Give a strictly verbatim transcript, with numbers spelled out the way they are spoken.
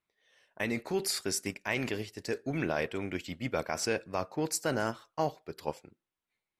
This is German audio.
Eine kurzfristig eingerichtete Umleitung durch die Biebergasse war kurz danach auch betroffen.